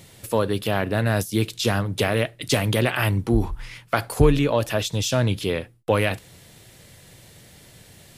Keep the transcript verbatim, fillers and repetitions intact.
استفاده کردن از یک جنگل جنگل انبوه و کلی آتش نشانی که باید